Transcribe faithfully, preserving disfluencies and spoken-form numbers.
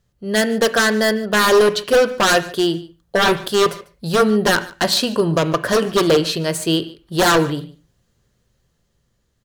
ꯅꯟꯗꯀꯥꯅꯟ biological ꯄꯥꯔꯛꯀꯤ ꯑꯣꯔꯀꯤꯗ ꯌꯨꯝꯗ ꯑꯁꯤꯒꯨꯝꯕ ꯃꯈꯜꯒꯤ ꯂꯩꯁꯤꯡ ꯑꯁꯤ ꯌꯥꯎꯔꯤ꯫